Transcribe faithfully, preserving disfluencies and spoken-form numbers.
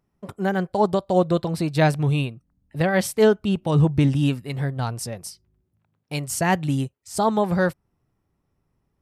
na ng todo-todo tong si Jasmuheen, there are still people who believed in her nonsense. And sadly, some of her